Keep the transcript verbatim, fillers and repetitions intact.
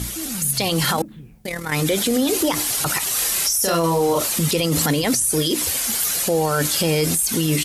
Staying healthy, clear-minded, you mean? Yeah. Okay. So getting plenty of sleep. For kids, we usually